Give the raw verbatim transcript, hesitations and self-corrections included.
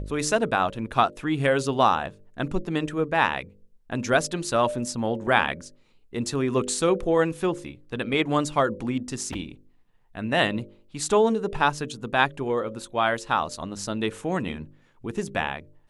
So he set about and caught three hares alive, and put them into a bag, and dressed himself in some old rags, until he looked so poor and filthy that it made one's heart bleed to see. And then he stole into the passage at the back door of the squire's house on the Sunday forenoon with his bag,